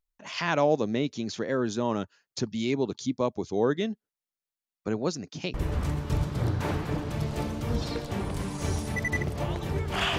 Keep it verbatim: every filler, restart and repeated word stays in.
had all the makings for Arizona to be able to keep up with Oregon, but it wasn't the case.